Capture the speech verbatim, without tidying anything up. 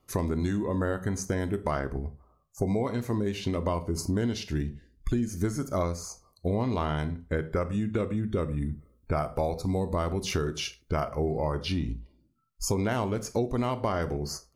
from the New American Standard Bible. For more information about this ministry, please visit us online at w w w dot baltimore bible church dot org. So now let's open our Bibles